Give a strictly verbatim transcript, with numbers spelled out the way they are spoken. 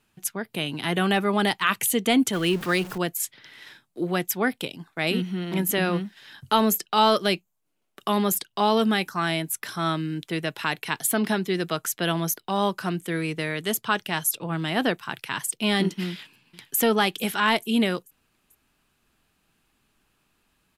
it's working. I don't ever want to accidentally break what's what's working, right? Mm-hmm, and so mm-hmm. almost all like almost all of my clients come through the podcast. Some come through the books, but almost all come through either this podcast or my other podcast. And mm-hmm. so like if I, you know,